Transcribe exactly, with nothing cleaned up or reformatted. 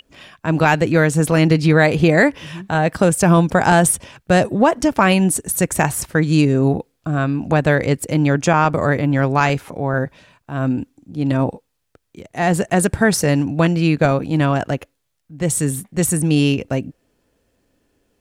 I'm glad that yours has landed you right here, mm-hmm. uh, close to home for us. But what defines success for you, um, whether it's in your job or in your life or, um, you know, as as a person? When do you go, you know what, like this is this is me, like